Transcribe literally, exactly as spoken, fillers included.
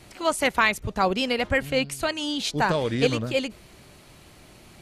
que você faz pro taurino, ele é perfeccionista. O taurino, ele, né? ele